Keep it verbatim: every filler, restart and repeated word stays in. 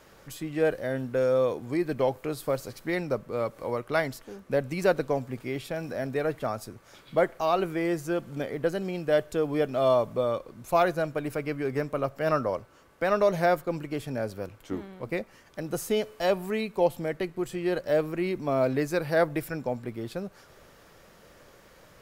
procedure, and uh, we the doctors first explain the uh, our clients mm. that these are the complications and there are chances, but always uh, it doesn't mean that uh, we are uh, uh, for example, if I give you example of Panadol, Panadol have complication as well. True. Mm. Okay, and the same every cosmetic procedure, every uh, laser have different complications.